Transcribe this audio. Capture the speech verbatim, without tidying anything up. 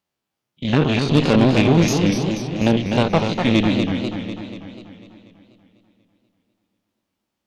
Il abrite notamment des nourriciers, un habitat particulier de guébules.